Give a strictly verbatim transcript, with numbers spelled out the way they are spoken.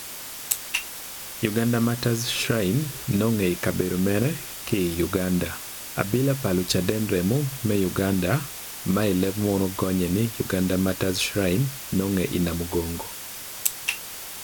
Uganda Martyrs Shrine nonge i kabedo mene ki Uganda. Abila pa lucaden remo me Uganda ma ileb mono gonye ni Uganda Martyrs Shrine nonge i Namugongo.